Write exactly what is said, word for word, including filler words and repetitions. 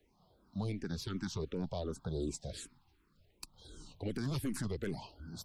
muy interesante, sobre todo para los periodistas. Como te digo, hace un frío que pela.